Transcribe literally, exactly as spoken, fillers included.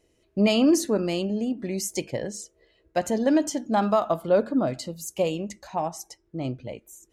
Names were mainly blue stickers, but a limited number of locomotives gained cast nameplates.